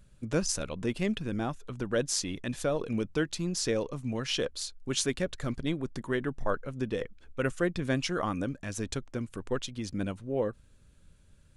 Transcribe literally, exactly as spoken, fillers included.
Thus settled, they came to the mouth of the Red Sea, and fell in with thirteen sail of more ships, which they kept company with the greater part of the day, but afraid to venture on them, as they took them for Portuguese men of war.